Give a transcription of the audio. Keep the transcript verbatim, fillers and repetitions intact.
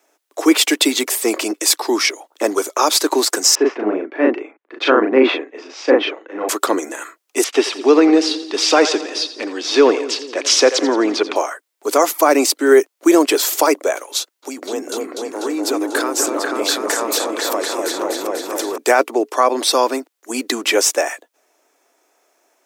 Quick strategic thinking is crucial, and with obstacles consistently impending, determination is essential in overcoming them. It's this willingness, decisiveness, and resilience that sets Marines apart. With our fighting spirit, we don't just fight battles, we win them. Marines are the constant of our nation, constantly fighting. Through adaptable problem solving, we do just that.